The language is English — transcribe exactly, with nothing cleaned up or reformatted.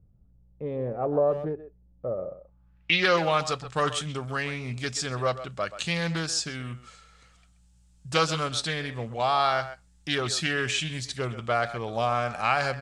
and I loved it. Uh, Io winds up approaching the ring and gets interrupted by Candice, who doesn't understand even why Io's here. She needs to go to the back of the line. I have